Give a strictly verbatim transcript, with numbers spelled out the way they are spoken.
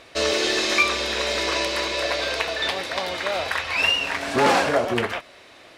How much fun was that?